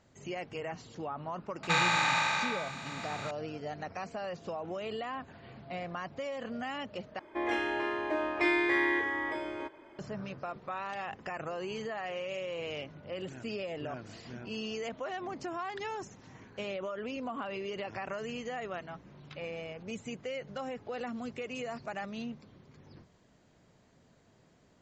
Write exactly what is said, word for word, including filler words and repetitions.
Decía que era su amor porque él nació en Carrodilla, en la casa de su abuela eh, materna, que está... Entonces mi papá, Carrodilla, es el claro, cielo. Claro, claro. Y después de muchos años eh, volvimos a vivir a Carrodilla y bueno, eh, visité dos escuelas muy queridas para mí.